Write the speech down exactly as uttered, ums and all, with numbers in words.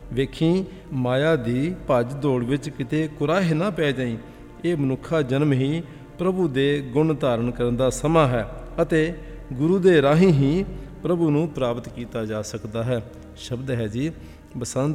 ਵੇਖੀ ਮਾਇਆ ਦੀ ਭੱਜ ਦੌੜ ਵਿੱਚ ਕਿਤੇ ਕੁਰਾਹੇ ਨਾ ਪੈ ਜਾਈਂ। ਇਹ ਮਨੁੱਖਾ ਜਨਮ ਹੀ ਪ੍ਰਭੂ ਦੇ ਗੁਣ ਧਾਰਨ ਕਰਨ ਦਾ ਸਮਾਂ ਹੈ ਅਤੇ ਗੁਰੂ ਦੇ ਰਾਹੀਂ ਹੀ ਪ੍ਰਭੂ ਨੂੰ ਪ੍ਰਾਪਤ ਕੀਤਾ ਜਾ ਸਕਦਾ ਹੈ। ਸ਼ਬਦ ਹੈ ਜੀ ਬਸੰਤ